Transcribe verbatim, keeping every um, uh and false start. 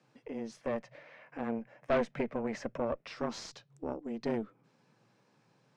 is that um, those people we support trust what we do.